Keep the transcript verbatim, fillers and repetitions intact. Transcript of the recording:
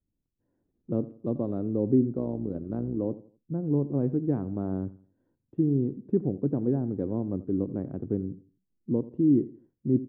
แล้วแล้วตอนนั้นโรบินก็เหมือนนั่งรถนั่งรถอะไรสักอย่างมาที่ที่ผมก็จำไม่ได้เหมือนกันว่ามันเป็นรถอะไรอาจจะเป็นรถที่มี